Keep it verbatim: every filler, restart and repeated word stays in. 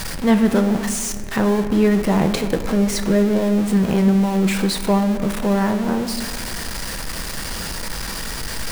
Nevertheless, I will be your guide to the place where lives an animal which was formed before I was.